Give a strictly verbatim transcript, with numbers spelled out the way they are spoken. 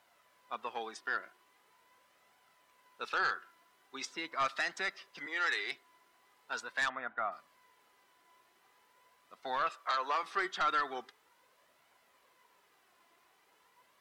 of the Holy Spirit. The third, we seek authentic community as the family of God. The fourth, our love for each other will